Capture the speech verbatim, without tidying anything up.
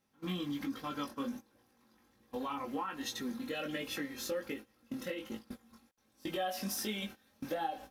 I mean, you can plug up a, a lot of wattage to it. You got to make sure your circuit can take it. So you guys can see that